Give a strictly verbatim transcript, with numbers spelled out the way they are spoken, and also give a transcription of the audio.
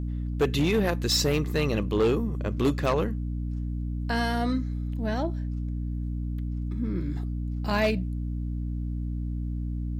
But do you have the same thing in a blue, a blue color? Um, well, hmm, I